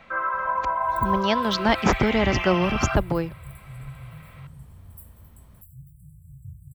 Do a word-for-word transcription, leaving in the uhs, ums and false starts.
Мне нужна история разговоров с тобой.